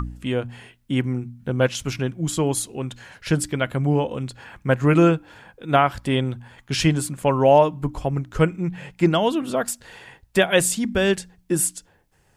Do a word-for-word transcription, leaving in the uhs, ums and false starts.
wir eben ein Match zwischen den Usos und Shinsuke Nakamura und Matt Riddle nach den Geschehnissen von Raw bekommen könnten. Genauso, du sagst, der I C-Belt ist